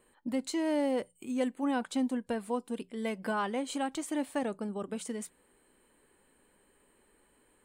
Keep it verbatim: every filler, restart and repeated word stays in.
De ce el pune accentul pe voturi legale și la ce se referă când vorbește despre